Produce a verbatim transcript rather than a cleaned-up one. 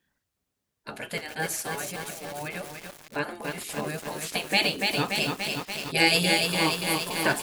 A proteína da soja no molho, lá no molho show eu coloco os temperinhos, ok? E aí, aí, aí, aí, tá.